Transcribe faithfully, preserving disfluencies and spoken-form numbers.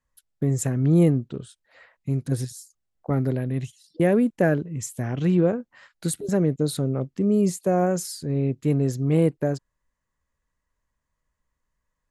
pensamientos. Entonces, cuando la energía vital está arriba, tus pensamientos son optimistas, eh, tienes metas.